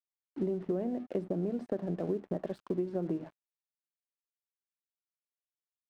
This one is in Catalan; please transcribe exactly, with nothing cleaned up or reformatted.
L'influent és de mil setanta-vuit metres cúbics al dia.